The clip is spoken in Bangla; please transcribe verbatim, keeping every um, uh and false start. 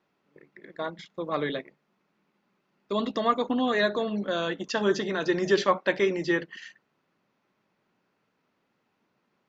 গান তো ভালোই লাগে। তো বন্ধু, তোমার কখনো এরকম আহ, ইচ্ছা হয়েছে কিনা যে নিজের শখটাকেই নিজের